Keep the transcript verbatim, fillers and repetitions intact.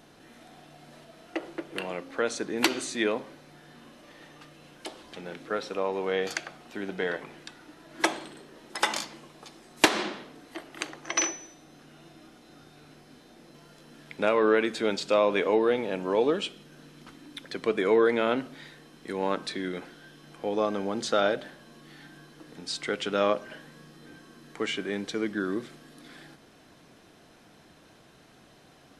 You want to press it into the seal and then press it all the way through the bearing. Now we're ready to install the O-ring and rollers. To put the O-ring on, you want to hold on to one side and stretch it out, push it into the groove.